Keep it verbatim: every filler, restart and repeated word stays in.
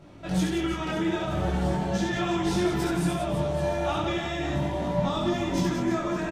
주님을 원합니다. 주여 우리 시험천에서 아멘 아멘 주여 우리 아버지